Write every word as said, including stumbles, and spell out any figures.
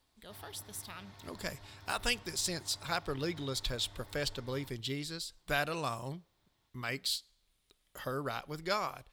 go first this time. Okay. I think that since Hyperlegalist has professed a belief in Jesus, that alone makes her right with God.